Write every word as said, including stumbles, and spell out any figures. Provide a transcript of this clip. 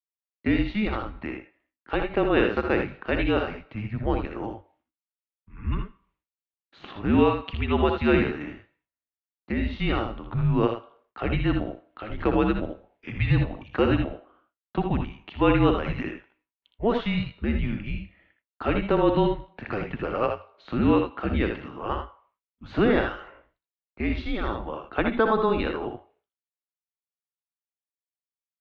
天津飯って、カニ玉や堺にカニが入っているもんやろ。ん？それは君の間違いやで。天津飯の具は、カニでも、カニカマでも、エビでも、イカでも、特に決まりはないで。もしメニューに、カニ玉丼って書いてたら、それはカニやけどな。嘘やん。天津飯はカニ玉丼やろ。